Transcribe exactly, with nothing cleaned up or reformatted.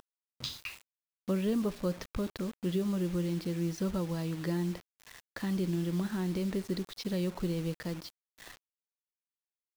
Orurembo port portal ruri omu rurengyerwa-izooba rwa Uganda kandi nirimwe aha ndembe ezirikukirayo kureebeka gye.